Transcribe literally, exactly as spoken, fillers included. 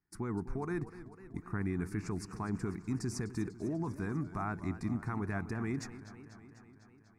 As were reported, Ukrainian officials claim to have intercepted all of them, but it didn't come without damage.